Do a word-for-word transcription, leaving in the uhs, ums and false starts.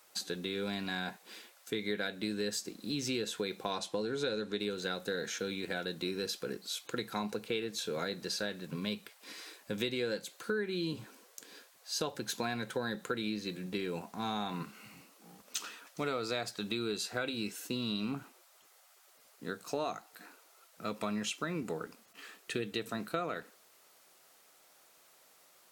to do, and uh, figured I'd do this the easiest way possible. There's other videos out there that show you how to do this, but it's pretty complicated, so I decided to make a video that's pretty self-explanatory and pretty easy to do. Um, what I was asked to do is, how do you theme your clock up on your springboard to a different color?